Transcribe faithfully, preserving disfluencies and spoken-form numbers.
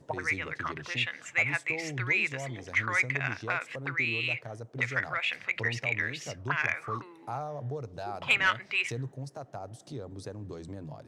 regular competitions. They had these three, this little troika of three different Russian figure skaters uh, who came out in D C. Sendo constatados que ambos eram dois menores.